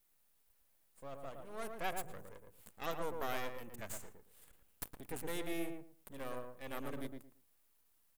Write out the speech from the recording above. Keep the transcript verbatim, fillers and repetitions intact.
So I thought, you know what, that's appropriate. I'll go buy it and test it. Because maybe, you know, and I'm going to be